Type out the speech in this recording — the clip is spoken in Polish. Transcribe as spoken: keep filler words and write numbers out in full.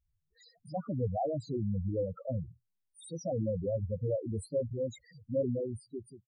Zachowywają się i mówiła jak oni. Social media zaczęła udostępniać normalistycznych